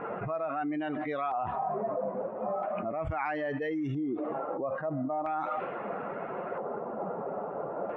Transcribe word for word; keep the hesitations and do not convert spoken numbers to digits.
فرغ من القراءة رفع يديه وكبر